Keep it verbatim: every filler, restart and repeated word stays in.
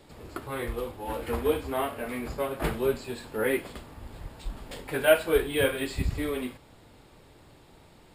Plenty livable. The wood's not, I mean, it's not like the wood's just great. Because that's what you have issues too when you